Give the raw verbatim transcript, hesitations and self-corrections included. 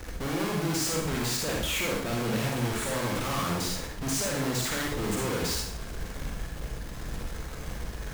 When one of these slippery steps shook under the heavy form of Hans, he said in his tranquil voice,